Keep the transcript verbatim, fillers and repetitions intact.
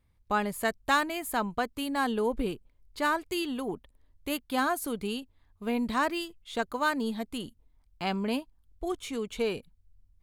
પણ સત્તાને સંપત્તિના લોભે, ચાલતી લૂટ, તે ક્યાં સુધી વેંઢારી શકવાની હતી, એમણે પૂછ્યું છે.